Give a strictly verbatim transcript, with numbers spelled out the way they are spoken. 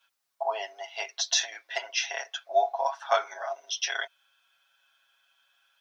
Gwynn hit two pinch-hit walk-off home runs during